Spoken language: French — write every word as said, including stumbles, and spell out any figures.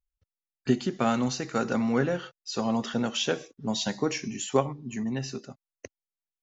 L'équipe a annoncé que Adam Oeller sera l'entraîneur-chef, l'ancien coach du Swarm du Minnesota.